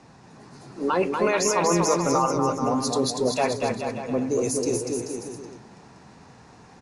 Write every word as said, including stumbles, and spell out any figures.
Nightmare summons up an army of monsters to attack them, but they escape.